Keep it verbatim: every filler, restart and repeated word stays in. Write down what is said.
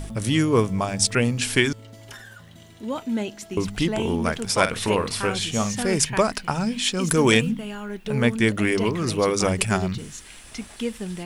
A view of my strange fizz. What makes these people like the sight of Flora's fresh young face, but I shall go in and make the agreeable as well as I can. To give them their